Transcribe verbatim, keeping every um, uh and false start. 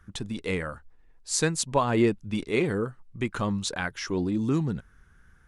to the air, since by it the air becomes actually luminous.